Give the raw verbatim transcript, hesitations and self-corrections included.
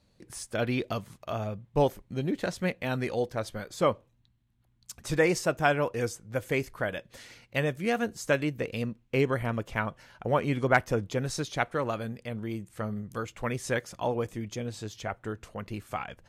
study of uh, both the New Testament and the Old Testament. So today's subtitle is The Faith Credit. And if you haven't studied the Abraham account, I want you to go back to Genesis chapter eleven and read from verse twenty-six all the way through Genesis chapter twenty-five.